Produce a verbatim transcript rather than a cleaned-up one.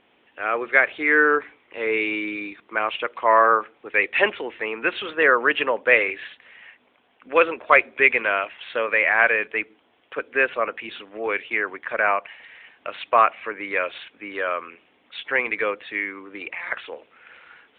Uh, we've got here a mousetrap car with a pencil theme. This was their original base. It wasn't quite big enough, so they added, they put this on a piece of wood here. We cut out a spot for the uh, the um, string to go to the axle.